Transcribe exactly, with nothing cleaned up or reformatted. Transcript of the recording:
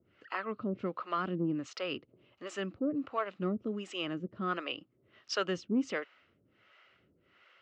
agricultural commodity in the state and is an important part of North Louisiana's economy. So this research